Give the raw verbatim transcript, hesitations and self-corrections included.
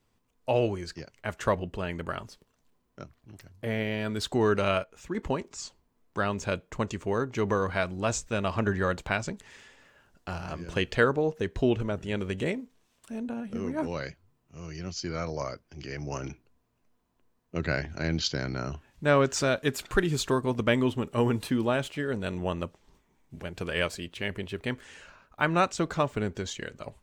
always yeah. have trouble playing the Browns. Oh, okay. And they scored uh, three points. Browns had twenty-four. Joe Burrow had less than one hundred yards passing. Um, yeah. Played terrible. They pulled him at the end of the game. And uh, here oh, we are. boy. Oh, you don't see that a lot in game one. Okay, I understand now. No, it's uh, it's pretty historical. The Bengals went oh and two last year and then won the went to the A F C Championship game. I'm not so confident this year, though.